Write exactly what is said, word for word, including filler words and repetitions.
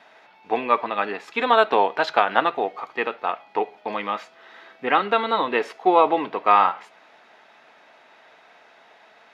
ボンがこんな感じで、スキルマだと確かななこ確定だったと思います。でランダムなのでスコアボムとか